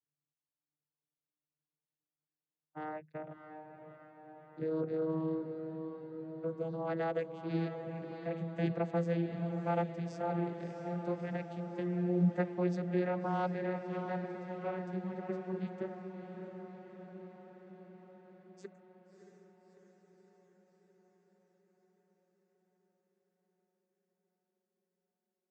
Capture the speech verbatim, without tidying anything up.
Ah, cara, eu eu tô dando uma olhada aqui, o que é que tem pra fazer em Paraty, sabe? Eu tô vendo aqui que tem muita coisa beira-mar, beira-rio, em Paraty, muita coisa bonita.